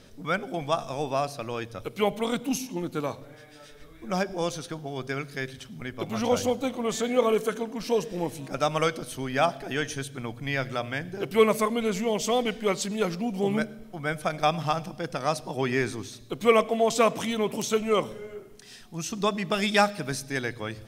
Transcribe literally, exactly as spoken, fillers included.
Et puis on pleurait tous qu'on était là. Et puis je ressentais que le Seigneur allait faire quelque chose pour ma fille. Et puis on a fermé les yeux ensemble et puis elle s'est mise à genoux devant nous. Et puis on a commencé à prier notre Seigneur.